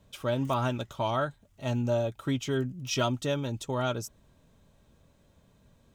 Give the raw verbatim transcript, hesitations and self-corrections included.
friend behind the car, and the creature jumped him and tore out his